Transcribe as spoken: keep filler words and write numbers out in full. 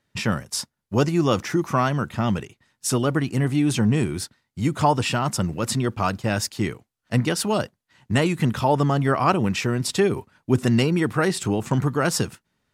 Insurance. Whether you love true crime or comedy, celebrity interviews or news, you call the shots on what's in your podcast queue. And guess what? Now you can call them on your auto insurance too with the Name Your Price tool from Progressive.